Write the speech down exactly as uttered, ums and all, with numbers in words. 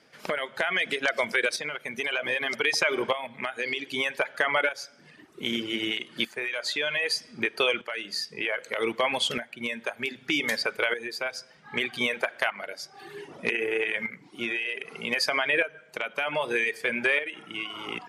Bueno, CAME, que es la Confederación Argentina de la Mediana Empresa, agrupamos más de mil quinientas cámaras y, y federaciones de todo el país. Y agrupamos unas quinientas mil pymes a través de esas mil quinientas cámaras. Eh, y, de, y de esa manera tratamos de defender y